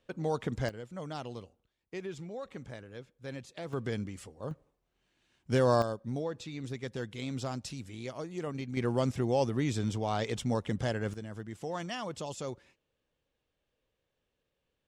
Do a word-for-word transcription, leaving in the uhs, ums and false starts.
but more competitive. No, not a little. It is more competitive than it's ever been before. There are more teams that get their games on T V. You don't need me to run through all the reasons why it's more competitive than ever before. And now it's also